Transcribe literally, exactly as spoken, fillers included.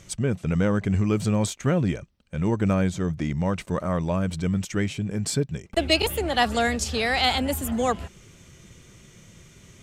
Smith, an American who lives in Australia, an organizer of the March for Our Lives demonstration in Sydney. The biggest thing that I've learned here, and this is more